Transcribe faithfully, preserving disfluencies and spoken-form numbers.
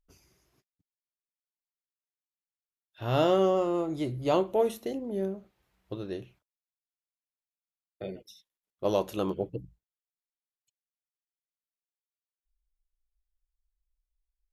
Ha, Y- Young Boys değil mi ya? O da değil. Evet. Vallahi hatırlamıyorum.